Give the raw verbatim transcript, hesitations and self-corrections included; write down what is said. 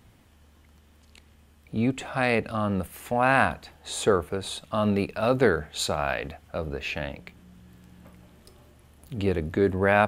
You tie it on the flat surface on the other side of the shank. Get a good wrap